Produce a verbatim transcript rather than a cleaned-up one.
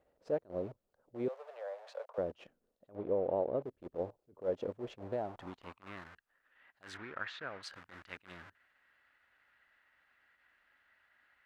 Secondly, we owe the Veneerings a grudge, and we owe all other people the grudge of wishing them to be taken in, as we ourselves have been taken in.